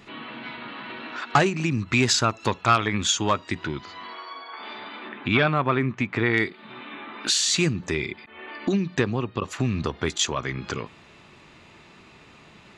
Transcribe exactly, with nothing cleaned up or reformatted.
Hay limpieza total en su actitud. Y Ana Valenti cree, siente un temor profundo pecho adentro.